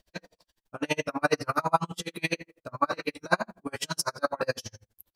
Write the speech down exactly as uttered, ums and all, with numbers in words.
અને તમારે જણાવવાનું છે કે તમારે કેટલા ક્વેશ્ચન સાચા પડ્યા છે।